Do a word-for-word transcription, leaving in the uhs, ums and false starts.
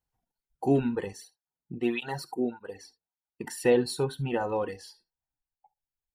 Cumbres, divinas cumbres, excelsos miradores.